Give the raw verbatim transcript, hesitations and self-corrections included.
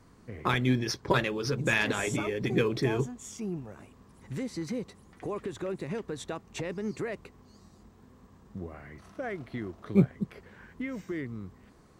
I knew this planet was a it's bad idea to go to. Doesn't seem right. This is it. Quark is going to help us stop Cheb and Drek. Why, thank you, Clank. You've been